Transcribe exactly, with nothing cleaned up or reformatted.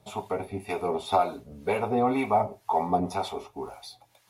Superficie dorsal verde oliva con manchas oscuras.